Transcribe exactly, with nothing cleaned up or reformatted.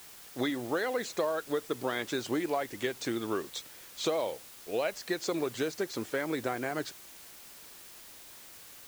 we rarely start with the branches. We like to get to the roots. So let's get some logistics, some family dynamics.